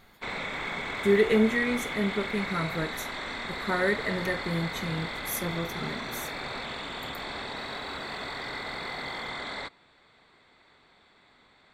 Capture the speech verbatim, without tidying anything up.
Due to injuries and booking conflicts, the card ended up being changed several times.